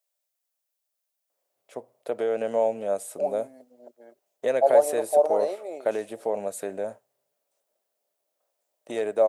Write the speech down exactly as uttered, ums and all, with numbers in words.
Çok da bir önemi olmuyor aslında. Oy. Yine Kayserispor kaleci formasıyla. Diğeri de